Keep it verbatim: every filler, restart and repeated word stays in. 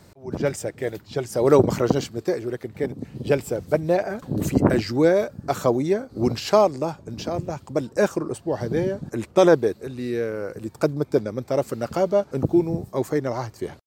والجلسة كانت جلسة ولو ما خرجناش بنتائج، ولكن كانت جلسة بناءة وفي أجواء أخوية، وإن شاء الله إن شاء الله قبل آخر الأسبوع هذايا الطلبات اللي اللي تقدمت لنا من طرف النقابة نكونوا أوفينا العهد فيها.